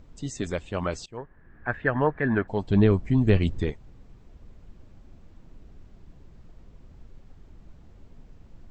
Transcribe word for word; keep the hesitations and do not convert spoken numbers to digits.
ces affirmations, affirmant qu'elles ne contenaient aucune vérité.